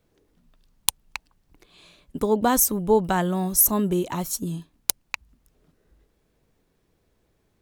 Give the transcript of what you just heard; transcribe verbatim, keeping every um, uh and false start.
Drogba su beau ballon sans be a fiyen.